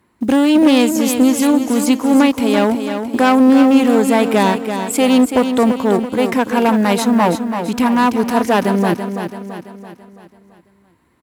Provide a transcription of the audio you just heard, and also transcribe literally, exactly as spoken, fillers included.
ब्रै मे जिस्निजौ गुजिगु मायथाइयाव गावनि मिरु जायगा सेरिंपट्टमखौ रैखा खालामनाय समाव बिथाङा बुथारजादोंमोन।